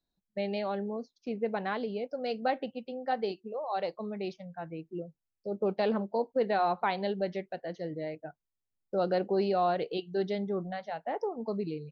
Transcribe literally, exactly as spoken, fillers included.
मैंने ऑलमोस्ट चीजें बना ली है, तुम एक बार टिकटिंग का देख लो और एकोमोडेशन का देख लो, तो टोटल हमको फिर फाइनल बजट पता चल जाएगा। तो अगर कोई और एक दो जन जोड़ना चाहता है तो उनको भी ले लेंगे।